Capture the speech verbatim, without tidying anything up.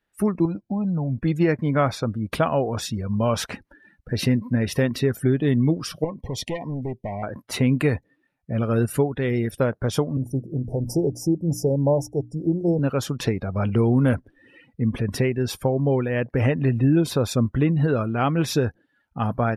fuldt ud uden nogle bivirkninger, som vi er klar over, siger Musk. Patienten er i stand til at flytte en mus rundt på skærmen ved bare at tænke. Allerede få dage efter, at personen fik implanteret chippen, sagde Musk, at de indledende resultater var lovende. Implantatets formål er at behandle lidelser som blindhed og lammelse. Arbejdet